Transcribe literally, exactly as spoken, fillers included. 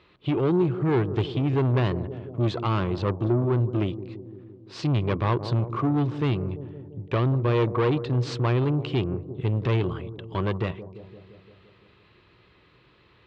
He only heard the heathen men, whose eyes are blue and bleak, singing about some cruel thing done by a great and smiling king in daylight on a deck.